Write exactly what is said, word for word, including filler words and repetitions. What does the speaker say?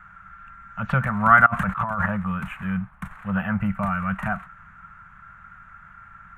I took him right off the car head glitch, dude, with an M P five. I tapped